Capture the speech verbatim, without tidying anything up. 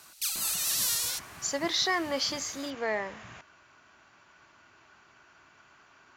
совершенно счастливая